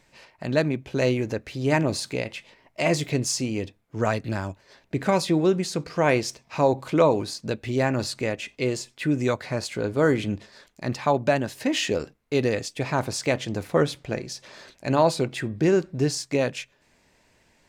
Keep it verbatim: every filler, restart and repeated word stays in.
And let me play you the piano sketch as you can see it right now, because you will be surprised how close the piano sketch is to the orchestral version and how beneficial it is to have a sketch in the first place, and also to build this sketch